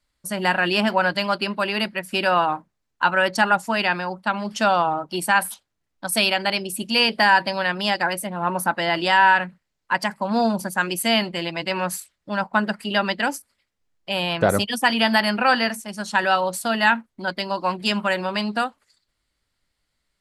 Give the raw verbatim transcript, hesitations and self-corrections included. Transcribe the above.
Entonces la realidad es que cuando tengo tiempo libre prefiero aprovecharlo afuera. Me gusta mucho quizás, no sé, ir a andar en bicicleta. Tengo una amiga que a veces nos vamos a pedalear a Chascomús, a San Vicente, le metemos unos cuantos kilómetros. Eh, si Claro. no, salir a andar en rollers, eso ya lo hago sola, no tengo con quién por el momento.